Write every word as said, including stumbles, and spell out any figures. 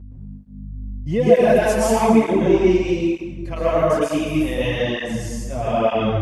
Yeah, that's how we really cut our teeth and um,